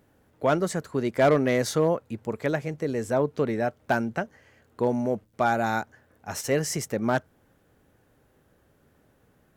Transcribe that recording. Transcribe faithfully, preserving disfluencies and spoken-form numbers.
¿Cuándo se adjudicaron eso y por qué la gente les da autoridad tanta como para hacer sistemáticamente